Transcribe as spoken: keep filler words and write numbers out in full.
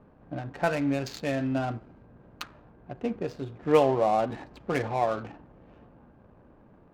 And I'm cutting this in, um, I think this is drill rod. It's pretty hard.